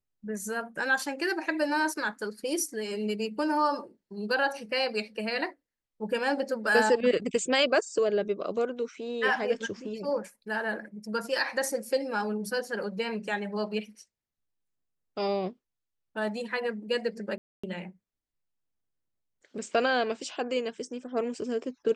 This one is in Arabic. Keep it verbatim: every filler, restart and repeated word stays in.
بالظبط، انا عشان كده بحب ان انا اسمع التلخيص، لان بيكون هو مجرد حكايه بيحكيها لك، وكمان بس بتبقى. ب- بتسمعي بس ولا بيبقى برضو في لا، حاجة بيبقى فيه تشوفيها؟ صوت، لا لا لا، بتبقى فيه احداث الفيلم او المسلسل قدامك يعني هو بيحكي. اه. فدي حاجه بجد بتبقى جميله يعني. بس انا ما فيش حد ينافسني في حوار مسلسلات